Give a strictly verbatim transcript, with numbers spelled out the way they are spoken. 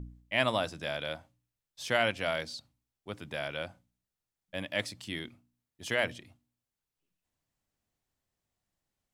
analyze the data, strategize with the data, and execute your strategy.